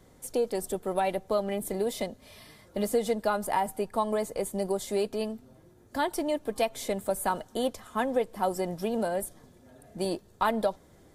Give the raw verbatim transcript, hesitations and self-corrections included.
status to provide a permanent solution. The decision comes as the Congress is negotiating continued protection for some eight hundred thousand Dreamers, the undocumented